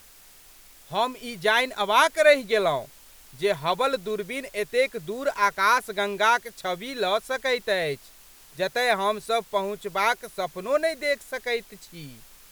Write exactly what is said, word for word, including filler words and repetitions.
हम ई जानि अवाक रहि गेलहुँ जे हबल दूरबीन एतेक दूर आकाशगंगाक छवि लऽ सकैत अछि जतय हमसब पहुँचबाक सपनो नहि देखि सकैत छी।